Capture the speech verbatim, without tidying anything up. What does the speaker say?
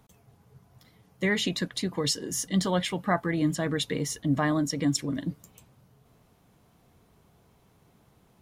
There she took two courses: Intellectual Property in Cyberspace and Violence Against Women.